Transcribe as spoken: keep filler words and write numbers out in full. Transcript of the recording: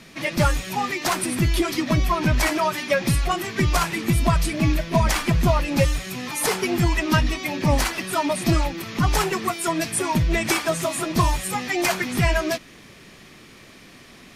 Get done. All he wants is to kill you in front of an audience, while everybody is watching in the party, applauding it. Sitting nude in my living room, it's almost noon. I wonder what's on the tube. Maybe they'll show some moves. Serving every gentleman.